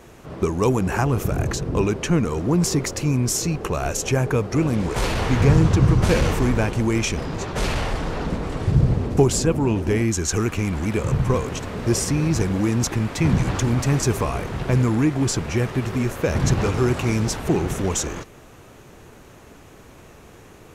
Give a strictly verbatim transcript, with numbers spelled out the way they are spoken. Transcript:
The Rowan Halifax, a Letourneau one sixteen C class jack-up drilling rig, began to prepare for evacuations. For several days as Hurricane Rita approached, the seas and winds continued to intensify, and the rig was subjected to the effects of the hurricane's full forces.